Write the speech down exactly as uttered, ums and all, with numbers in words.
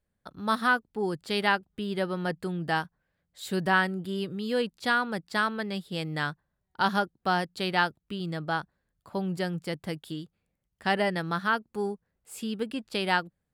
ꯃꯍꯥꯛꯄꯨ ꯆꯩꯔꯥꯛ ꯄꯤꯔꯕ ꯃꯇꯨꯡꯗ ꯁꯨꯗꯥꯟꯒꯤ ꯃꯤꯑꯣꯏ ꯆꯥꯝꯃ ꯆꯥꯝꯃꯅ ꯍꯦꯟꯅ ꯑꯍꯛꯄ ꯆꯩꯔꯥꯛ ꯄꯤꯅꯕ ꯈꯣꯡꯖꯪ ꯆꯠꯊꯈꯤ, ꯈꯔꯅ ꯃꯍꯥꯛꯄꯨ ꯁꯤꯕꯒꯤ ꯆꯩꯔꯥꯛ